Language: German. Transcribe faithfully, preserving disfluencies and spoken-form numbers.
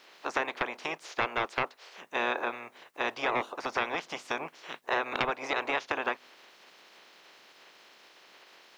seine Qualitätsstandards hat, äh, äh, die ja auch sozusagen richtig sind, ähm, aber die sie an der Stelle da